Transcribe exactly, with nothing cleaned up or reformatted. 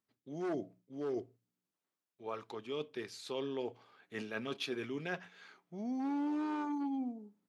Uh, uh, o al coyote solo en la noche de luna. Uh.